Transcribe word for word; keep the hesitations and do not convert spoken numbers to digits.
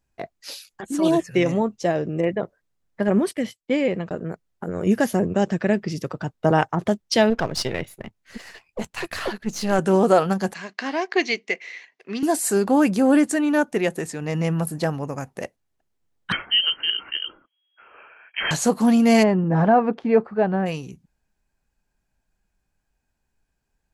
あそうれってですよね。思っちゃうんで、だ、だからもしかして、なんかな、あの、ゆかさんが宝くじとか買ったら当たっちゃうかもしれないですね。え、宝くじはどうだろう。なんか宝くじって、みんなすごい行列になってるやつですよね。年末ジャンボとかって。あそこにね、並ぶ気力がない。